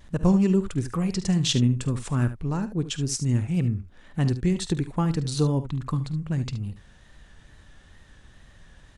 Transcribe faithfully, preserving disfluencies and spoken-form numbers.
The pony looked with great attention into a fire plug which was near him, and appeared to be quite absorbed in contemplating it.